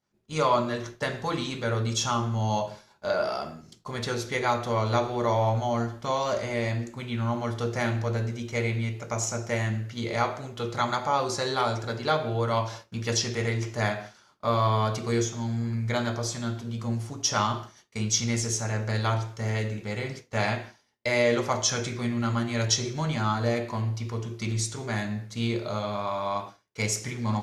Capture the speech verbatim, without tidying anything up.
Io nel tempo libero, diciamo, eh, come ti ho spiegato, lavoro molto e quindi non ho molto tempo da dedicare ai miei passatempi e appunto tra una pausa e l'altra di lavoro mi piace bere il tè. Eh, tipo io sono un grande appassionato di Gong Fu Cha, che in cinese sarebbe l'arte di bere il tè, e lo faccio tipo in una maniera cerimoniale con tipo tutti gli strumenti eh, che esprimono